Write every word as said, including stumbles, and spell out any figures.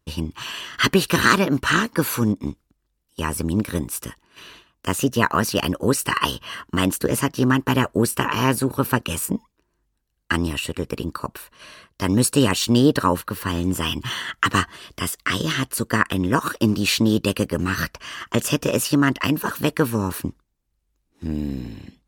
hin. Hab ich gerade im Park gefunden. Yasemin grinste. Das sieht ja aus wie ein Osterei. Meinst du, es hat jemand bei der Ostereiersuche vergessen? Anja schüttelte den Kopf. Dann müsste ja Schnee draufgefallen sein. Aber das Ei hat sogar ein Loch in die Schneedecke gemacht, als hätte es jemand einfach weggeworfen. Hm,